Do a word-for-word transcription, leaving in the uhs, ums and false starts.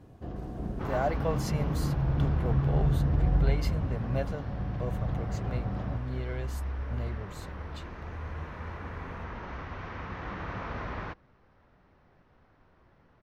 The article seems to propose replacing the method of approximate nearest neighbor search.